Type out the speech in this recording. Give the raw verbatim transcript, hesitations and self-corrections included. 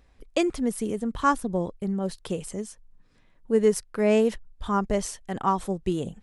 Intimacy is impossible in most cases with this grave, pompous, and awful being.